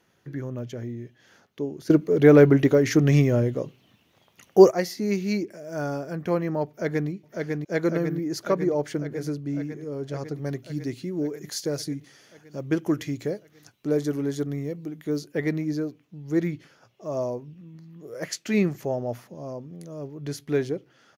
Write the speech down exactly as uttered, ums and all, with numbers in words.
भी होना चाहिए, तो सिर्फ रिलायबिलिटी का इशू नहीं आएगा। और ऐसे ही एंटोनियम ऑफ एगनी एगनी एगोनमी इसका भी ऑप्शन एसएसबी जहाँ तक मैंने की देखी वो एक्सटेसी बिल्कुल ठीक है, प्लेजर विलेजर नहीं है, because agony is a very extreme form of displeasure.